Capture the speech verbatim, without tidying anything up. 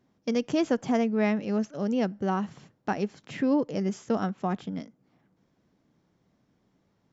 in the case of Telegram it was only a bluff but if true it is so unfortunate